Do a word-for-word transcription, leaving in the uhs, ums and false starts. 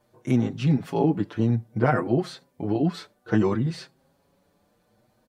in a gene flow between direwolves, wolves, coyotes,